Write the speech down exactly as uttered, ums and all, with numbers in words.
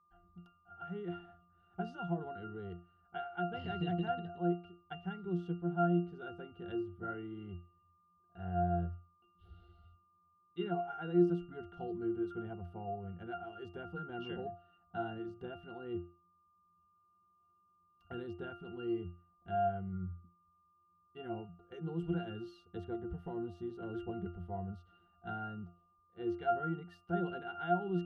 I, this is a hard one to rate. I, I think I, I can't like I can't go super high because I think it is very, uh, you know, I think it's this weird cult movie that's going to have a following, and it, it's definitely memorable, sure. and it's definitely, and it's definitely, um, you know, it knows what it is. It's got good performances, or at least one good performance, and it's got a very unique style. And I, I always